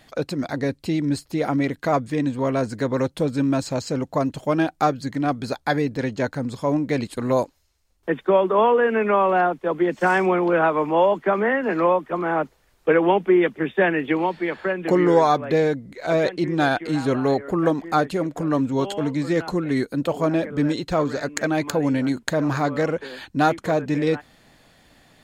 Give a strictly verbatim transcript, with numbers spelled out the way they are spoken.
እትምዕገቲ ምስቲ ኣሜሪካ ቬኔዙዌላ ዝገበረቶ ዝመሳሰል እኳ እንትኾነ ኣብ ዝግና ብዛዕበይ ደረጃ ከም ዝኸውን ገሊጹሎ It's called all in and all out. There'll be a time when we'll have them all come in and all come out. But it won't be a percentage. It won't be a friend of yours. كله عبد إدنا إيزلو كلهم آتيهم كلهم زوج ولجزء كله أنت خانة بمئة وزع أنا يكونني كم هاجر ناتكا دليت